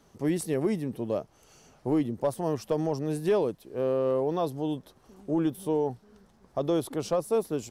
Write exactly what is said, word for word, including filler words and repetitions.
По весне выйдем туда, выйдем, посмотрим, что можно сделать. Э, у нас будут улицу Адоевское шоссе,